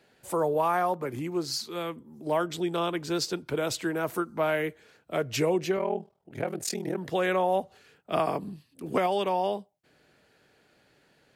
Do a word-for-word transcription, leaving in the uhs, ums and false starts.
for a while, but he was uh, largely non-existent. Pedestrian effort by uh, JoJo. We haven't seen him play at all, um, well at all.